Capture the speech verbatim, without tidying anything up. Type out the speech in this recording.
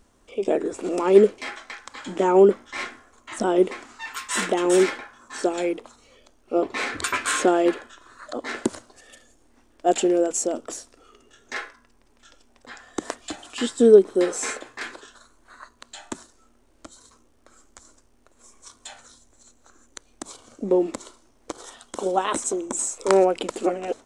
Okay guys, just line, down, side, down, side, up, side, up. Actually, no, that sucks. Just do like this. Boom. Glasses. Oh, I keep throwing it.